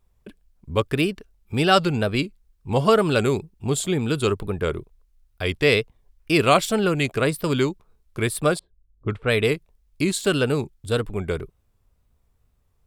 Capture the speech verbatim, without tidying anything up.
బక్రీద్, మిలాదున్ నబి, మొహర్రంలను ముస్లింలు జరుపుకుంటారు, అయితే ఈ రాష్ట్రంలోని క్రైస్తవులు క్రిస్మస్, గుడ్ ఫ్రైడే, ఈస్టర్లను జరుపుకుంటారు.